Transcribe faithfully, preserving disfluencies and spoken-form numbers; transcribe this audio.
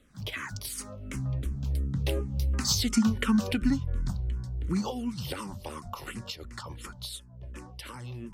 cats. Sitting comfortably, we all love our creature comforts. Time